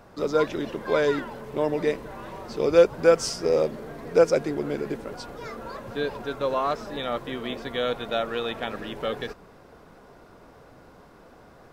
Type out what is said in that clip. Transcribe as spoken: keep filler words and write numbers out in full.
That's actually to play normal game. So that that's uh, that's I think what made a difference. Did, did the loss, you know, a few weeks ago, did that really kind of refocus?